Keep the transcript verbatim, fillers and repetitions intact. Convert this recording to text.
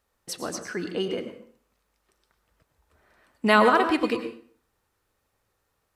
was created. Now, a lot of people get